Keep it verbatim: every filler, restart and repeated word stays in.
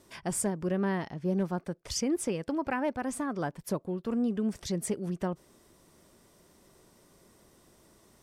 se budeme věnovat Třinci. Je tomu právě padesát let, co kulturní dům v Třinci uvítal